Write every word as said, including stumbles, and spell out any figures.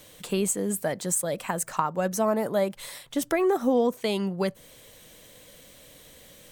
cases that just like has cobwebs on it. Like, just bring the whole thing with